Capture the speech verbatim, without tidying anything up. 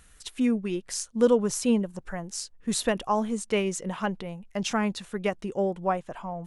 few weeks, little was seen of the prince, who spent all his days in hunting and trying to forget the old wife at home.